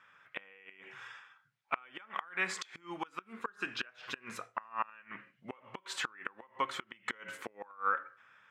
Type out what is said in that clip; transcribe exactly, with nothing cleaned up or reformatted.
a, a young artist who was looking for suggestions on what books to read or what books would be good for